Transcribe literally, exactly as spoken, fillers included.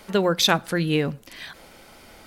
the workshop for you.